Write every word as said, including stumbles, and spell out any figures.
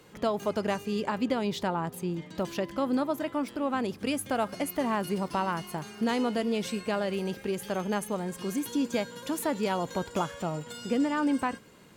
Ktov fotografií a videoinštalácií. To všetko v novozrekonštruovaných priestoroch Esterházyho paláca. V najmodernejších galerijných priestoroch na Slovensku zistíte, čo sa dialo pod plachtou. Generálnym park